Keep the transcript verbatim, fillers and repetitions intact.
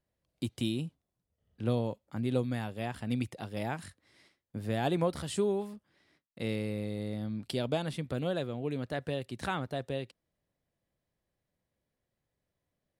איתי, לא, אני לא מארח, אני מתארח, והיה לי מאוד חשוב, כי הרבה אנשים פנו אליי ואמרו לי, מתי פרק איתך, מתי פרק